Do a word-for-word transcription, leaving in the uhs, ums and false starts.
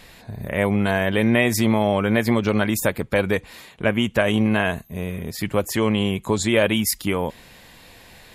È un, l'ennesimo, l'ennesimo giornalista che perde la vita in eh, situazioni così a rischio.